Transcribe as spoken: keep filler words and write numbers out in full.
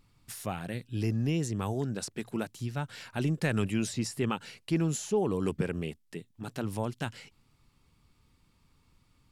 fare l'ennesima onda speculativa all'interno di un sistema che non solo lo permette, ma talvolta